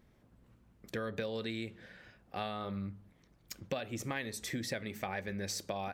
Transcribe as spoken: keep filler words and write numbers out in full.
durability. Um, but he's minus two seventy-five in this spot.